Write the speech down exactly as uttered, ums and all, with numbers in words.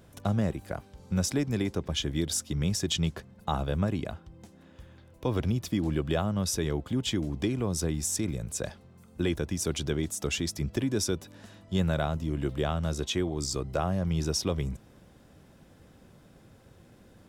Amerika, naslednje leto pa še verski mesečnik Ave Maria. Po vrnitvi v Ljubljano se je vključil v delo za izseljence. Leta tisoč devetsto šestintrideset je na Radiu Ljubljana začel z oddajami za Slovence.